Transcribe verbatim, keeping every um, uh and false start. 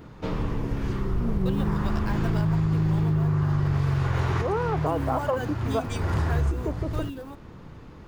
كل ما ببقى قاعدة بقى باحكي لماما بقى آه، تقعد كل تعصب مرة وتبكي بقى. تجيلي وتحزن كل مرة